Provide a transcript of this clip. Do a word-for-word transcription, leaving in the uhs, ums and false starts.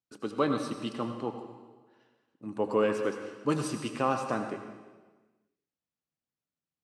Después, bueno, si pica un poco. Un poco después. Bueno, si pica bastante.